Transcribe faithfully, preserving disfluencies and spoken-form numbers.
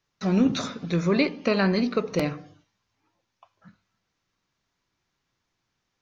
En outre de voler tel un hélicoptère.